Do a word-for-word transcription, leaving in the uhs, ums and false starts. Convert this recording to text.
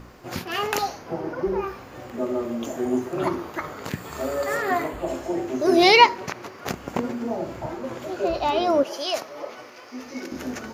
有鱼了，还有鱼。